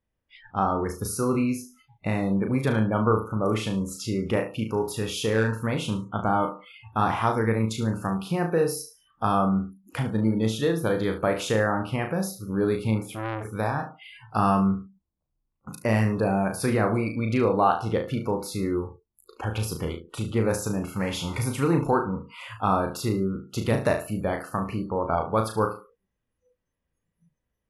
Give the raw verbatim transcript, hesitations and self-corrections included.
uh, with facilities. And we've done a number of promotions to get people to share information about uh, how they're getting to and from campus, um, kind of the new initiatives. That idea of bike share on campus really came through with that. Um, and uh, so, yeah, we, we do a lot to get people to participate, to give us some information, because it's really important uh, to to get that feedback from people about what's working.